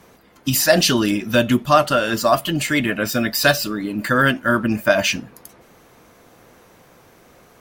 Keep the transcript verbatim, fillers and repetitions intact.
Essentially, the dupatta is often treated as an accessory in current urban fashion.